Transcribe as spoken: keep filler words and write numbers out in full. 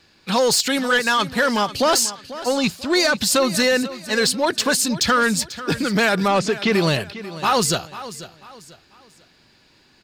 whole streamer right now on Paramount Plus. Only three episodes in, and there's more twists and turns than the Mad Mouse at Kittyland. Wowza.